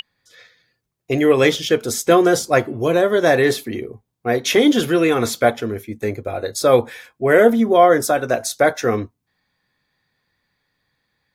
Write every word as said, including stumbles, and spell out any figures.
in your relationship to stillness, like whatever that is for you, right? Change is really on a spectrum if you think about it. So wherever you are inside of that spectrum,